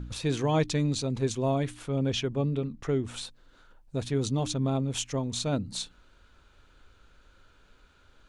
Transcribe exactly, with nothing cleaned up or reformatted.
His writings and his life furnish abundant proofs that he was not a man of strong sense.